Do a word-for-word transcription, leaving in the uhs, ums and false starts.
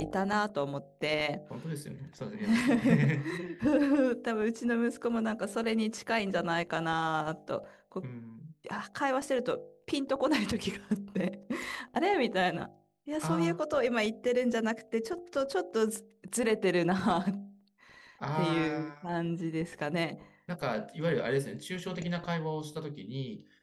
いたなと思って。本当ですよね。そうですね。多分うちの息子もなんかそれに近いんじゃないかなと、こう、うん、会話してるとピンとこない時があってあれみたいな、いやそういうことを今言ってるんじゃなくてちょっとちょっと ず, ずれてるなっていう感じですかね。なんかいわゆるあれですね、抽象的な会話をした時に